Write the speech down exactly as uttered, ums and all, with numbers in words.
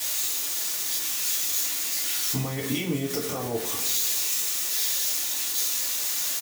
Мое имя — это пророк.